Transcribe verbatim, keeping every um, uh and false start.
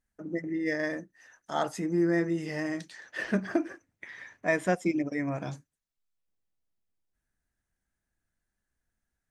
में भी है, आरसीबी में भी है। ऐसा सीन है भाई हमारा।